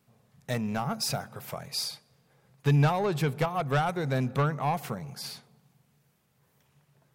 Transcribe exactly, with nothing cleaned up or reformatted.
and not sacrifice. The knowledge of God rather than burnt offerings.